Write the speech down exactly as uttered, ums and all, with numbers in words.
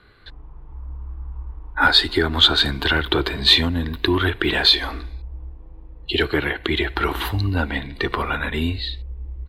Así que vamos a centrar tu atención en tu respiración. Quiero que respires profundamente por la nariz